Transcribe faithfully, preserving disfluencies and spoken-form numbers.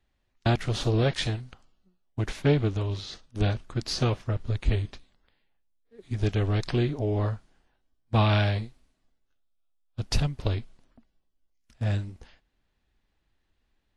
Natural selection would favor those that could self-replicate, either directly or by a template. And